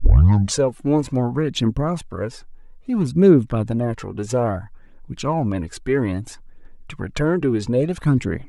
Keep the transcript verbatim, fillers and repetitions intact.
Himself once more rich and prosperous, he was moved by the natural desire, which all men experience, to return to his native country.